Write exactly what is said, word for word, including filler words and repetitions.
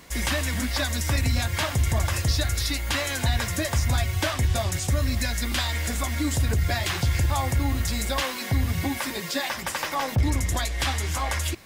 Presented whichever city I come from. Shut shit down at events like Dum Dums. Really doesn't matter cause I'm used to the baggage. I don't do the jeans, I only do the boots and the jackets. I don't do the bright colors, I don't keep